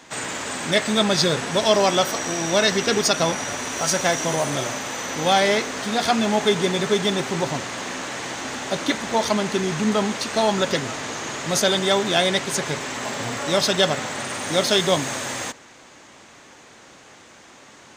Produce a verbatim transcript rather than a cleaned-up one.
nekk nga majeur ba or war la waree fi tegul sa kaw asakaay koor war na la waaye ki nga xam ne moo koy génne da koy génne pour boppam ak képp koo xamante ni dundam ci kawam la tegu masalan yow yaa ngi nekk sa kër yor sa jabar yor say doom